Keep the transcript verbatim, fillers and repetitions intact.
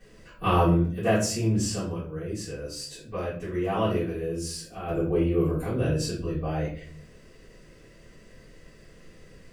Um, that seems somewhat racist, but the reality of it is, uh, the way you overcome that is simply by